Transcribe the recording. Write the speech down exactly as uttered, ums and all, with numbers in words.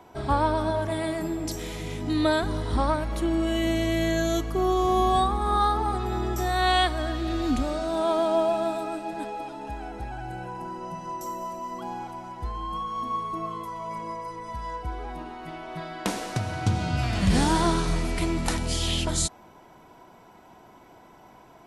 heart, and my heart will go on and on. Love can touch us.